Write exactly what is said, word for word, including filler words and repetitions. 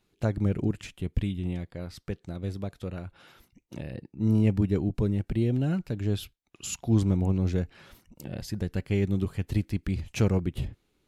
takmer určite príde nejaká spätná väzba, ktorá nebude úplne príjemná, takže skúsme možno, že si dať také jednoduché tri tipy, čo robiť.